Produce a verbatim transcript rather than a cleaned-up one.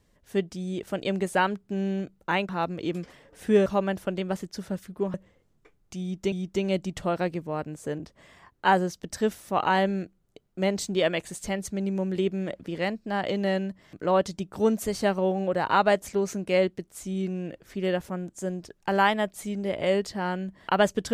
für die von ihrem gesamten Einkommen eben für kommen von dem, was sie zur Verfügung haben, die, die Dinge, die teurer geworden sind. Also es betrifft vor allem Menschen, die am Existenzminimum leben, wie RentnerInnen, Leute, die Grundsicherung oder Arbeitslosengeld beziehen. Viele davon sind alleinerziehende Eltern. Aber es betrifft